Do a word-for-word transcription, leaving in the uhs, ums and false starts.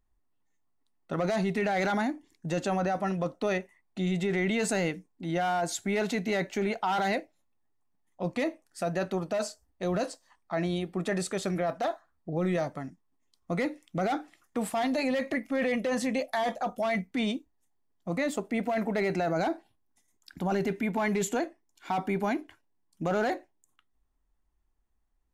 तर बघा ही ती डायग्राम आहे ज्याच्यामध्ये आपण बघतोय की ही जी रेडियस आहे या स्फिअरची ती ॲक्च्युअली आर आहे. ओके, सध्या तुर्तास एवढंच आणि पुढच्या डिस्कशनकडे आता वळूया आपण. ओके, बघा to find the electric field intensity at a point P. Okay, so P point कुठे घेतलाय बघा, तुम्हाला इथे पी पॉइंट दिसतोय, हा पी पॉइंट बरोबर आहे.